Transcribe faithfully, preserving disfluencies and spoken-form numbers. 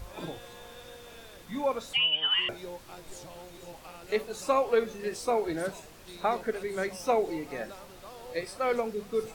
You are the salt. If the salt loses its saltiness, how can it be made salty again? It's no longer good